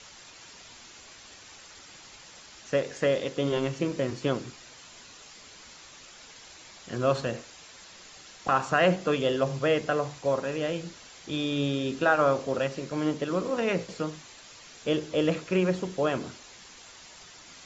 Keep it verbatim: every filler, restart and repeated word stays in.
Se, se tenían esa intención. Entonces, pasa esto y él los veta, los corre de ahí. Y claro, ocurre cinco minutos. Luego de eso, él, él escribe su poema.